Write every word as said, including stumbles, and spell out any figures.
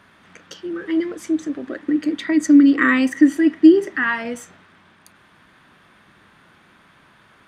the camera. I know it seems simple, but like I tried so many eyes because like these eyes,